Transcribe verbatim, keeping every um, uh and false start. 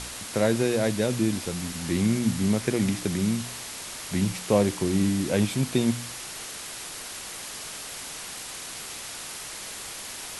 traz a, a ideia dele, sabe? Bem, bem materialista, bem, bem histórico. E a gente não tem.